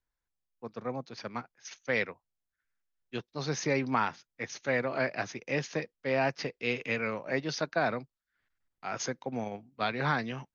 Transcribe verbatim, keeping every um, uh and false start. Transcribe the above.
control remoto se llama Sphero. Yo no sé si hay más. Sphero, eh, así, S P H E R O. Ellos sacaron hace como varios años